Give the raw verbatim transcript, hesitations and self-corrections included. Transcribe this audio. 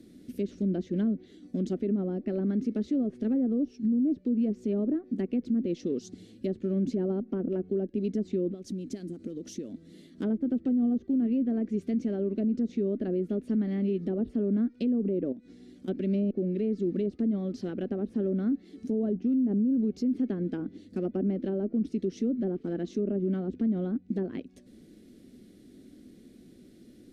Manifest fundacional, on s'afirmava que l'emancipació dels treballadors només podia ser obra d'aquests mateixos i es pronunciava per la col·lectivització dels mitjans de producció. A l'estat espanyol es conegué de l'existència de l'organització a través del setmanari de Barcelona El Obrero. El primer Congrés Obrer Espanyol celebrat a Barcelona fou el juny de mil vuit-cents setanta, que va permetre la constitució de la Federació Regional Espanyola de l'A I T.